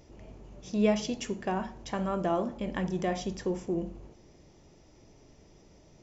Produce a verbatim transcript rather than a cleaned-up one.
Hiyashi Chuka Chana Dal and Agedashi Dofu